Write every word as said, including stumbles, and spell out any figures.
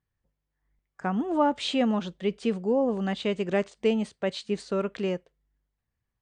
Кому вообще может прийти в голову начать играть в теннис почти в сорок лет?